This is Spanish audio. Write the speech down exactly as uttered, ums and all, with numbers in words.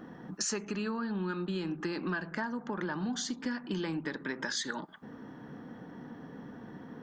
Se crió en un ambiente marcado por la música y la interpretación.